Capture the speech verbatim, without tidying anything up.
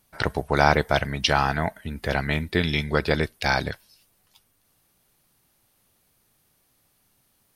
Teatro popolare parmigiano interamente in lingua dialettale.